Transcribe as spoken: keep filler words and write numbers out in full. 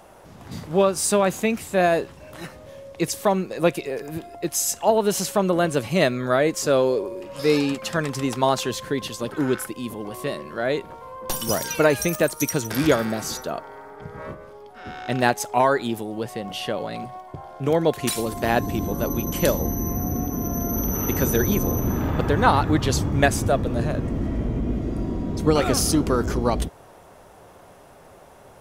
Well, so I think that it's from, like, it's, all of this is from the lens of him, right? So they turn into these monstrous creatures like, ooh, it's the evil within, right? Right. But I think that's because we are messed up. And that's our evil within showing. Normal people as bad people that we kill because they're evil. But they're not, we're just messed up in the head. So we're like a super corrupt